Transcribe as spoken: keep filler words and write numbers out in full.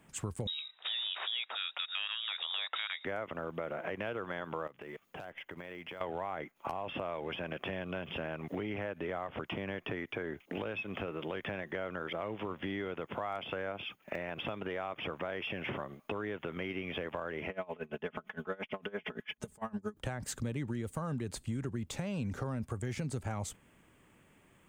Governor, but another member of the tax committee, Joe Wright, also was in attendance, and we had the opportunity to listen to the Lieutenant Governor's overview of the process and some of the observations from three of the meetings they've already held in the different congressional districts. The Farm Group Tax Committee reaffirmed its view to retain current provisions of House